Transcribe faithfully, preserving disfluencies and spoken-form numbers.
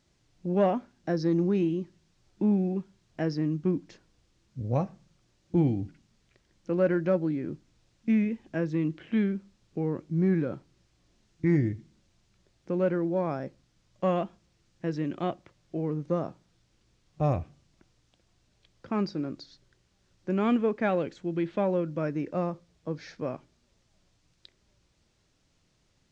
W as in we, oo as in boot. W, oo. The letter W. U as in plu or mule. U. The letter Y. Uh as in up or the. Uh. Consonants. The non-vocalics will be followed by the uh of schwa.